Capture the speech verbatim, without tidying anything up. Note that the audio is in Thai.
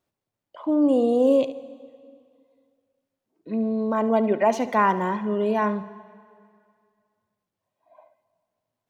พรุ่งนี้ อืม มันวันหยุดราชการนะ รู้หรือยัง?